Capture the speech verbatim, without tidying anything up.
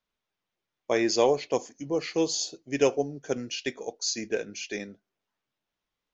Bei Sauerstoffüberschuss wiederum können Stickoxide entstehen.